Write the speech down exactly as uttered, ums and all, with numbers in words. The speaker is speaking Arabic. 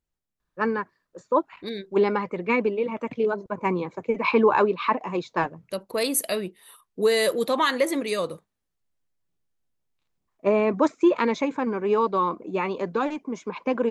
غنى الصبح، امم ولما هترجعي بالليل هتاكلي وجبة تانية، فكده حلو قوي الحرق هيشتغل. طب كويس قوي. و... وطبعا لازم رياضة. آه، بصي انا شايفه ان الرياضه، يعني الدايت مش محتاج